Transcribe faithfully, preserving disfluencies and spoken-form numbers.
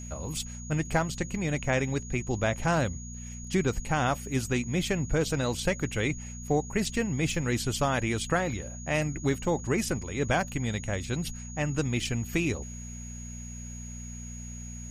when it comes to communicating with people back home. Judith Calf is the Mission Personnel Secretary for Christian Missionary Society Australia, and we've talked recently about communications and the mission field.